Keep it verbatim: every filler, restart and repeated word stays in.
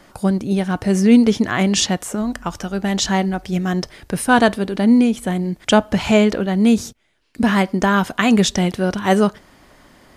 aufgrund ihrer persönlichen Einschätzung auch darüber entscheiden, ob jemand befördert wird oder nicht, seinen Job behält oder nicht, behalten darf, eingestellt wird. Also